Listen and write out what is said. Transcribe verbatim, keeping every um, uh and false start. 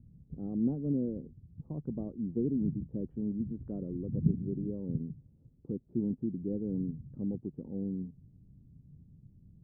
I'm not going to talk about evading detection. You just got to look at this video and put two and two together and come up with your own